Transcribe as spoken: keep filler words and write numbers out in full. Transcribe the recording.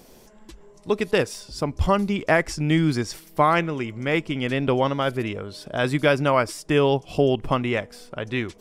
Look at this, some Pundi X news is finally making it into one of my videos. As you guys know, I still hold Pundi X, I do.